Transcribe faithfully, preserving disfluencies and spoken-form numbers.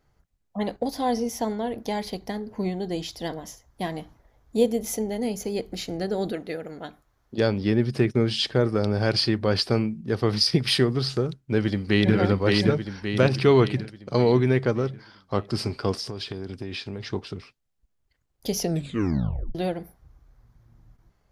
Hani o tarz insanlar gerçekten huyunu değiştiremez. Yani yedisinde neyse yetmişinde de odur diyorum ben. Yani yeni bir teknoloji çıkar da hani her şeyi baştan yapabilecek bir şey olursa ne bileyim Hı beyni hı. bile baştan belki o vakit ama o güne kadar haklısın kalıtsal şeyleri değiştirmek çok zor. Kesin. Diyorum.